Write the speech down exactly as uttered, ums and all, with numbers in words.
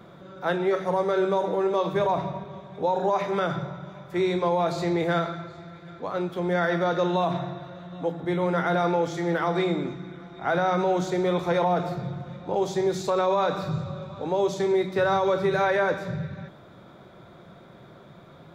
أن يحرم المرء المغفرة والرحمة في مواسمها. وأنتم يا عباد الله مقبلون على موسم عظيم، على موسم الخيرات، موسم الصلوات وموسم تلاوة الآيات.